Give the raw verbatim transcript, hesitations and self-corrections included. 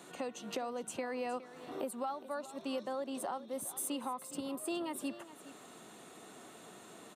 Coach Joe Laterio is well versed with the abilities of this Seahawks team, seeing as he